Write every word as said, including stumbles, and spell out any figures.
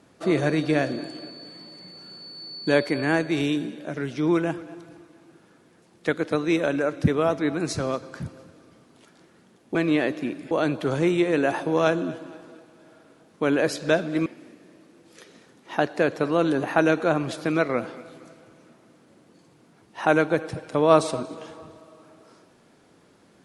فيها رجال، لكن هذه الرجولة تقتضي الارتباط بمن سواك وأن يأتي وأن تهيئ الأحوال والأسباب حتى تظل الحلقة مستمرة، حلقة تواصل.